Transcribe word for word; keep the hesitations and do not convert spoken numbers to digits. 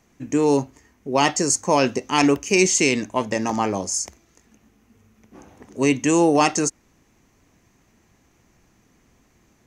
do what is called the allocation of the normal loss. We do what is